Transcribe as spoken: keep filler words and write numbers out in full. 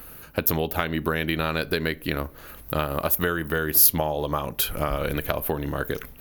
had some old-timey branding on it. They make, you know, uh, a very, very small amount uh, in the California market.